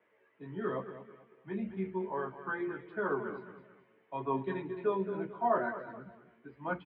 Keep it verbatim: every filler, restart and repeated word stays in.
In Europe, many people are afraid of terrorism, although getting killed in a car accident is much